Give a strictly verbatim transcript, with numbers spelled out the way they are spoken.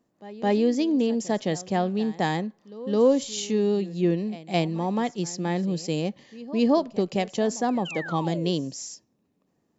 By using names such as Kelvin Tan, Low Siew Nghee, and Mohamed Ismail Hussain, we hope to capture some of the common names.